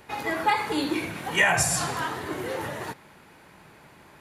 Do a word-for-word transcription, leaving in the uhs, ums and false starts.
Confetti. Yes.